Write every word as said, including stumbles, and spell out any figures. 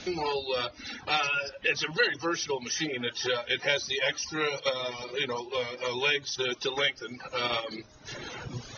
Well, uh, uh, it's a very versatile machine. It, uh, it has the extra, uh, you know, uh, uh, legs to, to lengthen. Um,